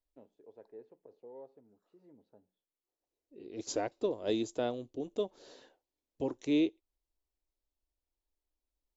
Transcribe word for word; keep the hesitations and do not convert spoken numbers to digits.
No, sí, o sea que eso pasó hace muchísimos años. Exacto, ahí está un punto. Porque